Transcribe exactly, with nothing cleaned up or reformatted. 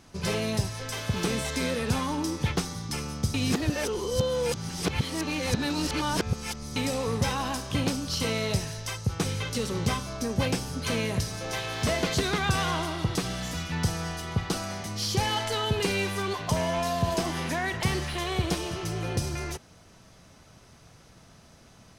Yeah, let's get it on. Even though yeah, me with my your rocking chair, just rock me way from here. Let your arms shelter me from all hurt and pain.